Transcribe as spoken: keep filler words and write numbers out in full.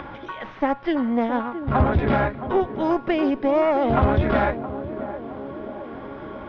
Yes, I do now. I want you back. Ooh, ooh, baby. I want you back.